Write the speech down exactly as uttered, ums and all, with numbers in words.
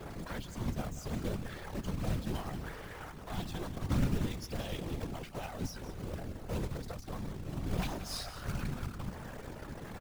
The gracious ones are so good. We'll talk about it tomorrow. Right, the next day, we get much flowers. Roller coaster's gone.